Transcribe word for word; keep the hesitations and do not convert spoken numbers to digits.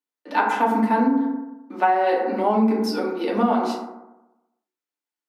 abschaffen kann, weil Normen gibt es irgendwie immer und ich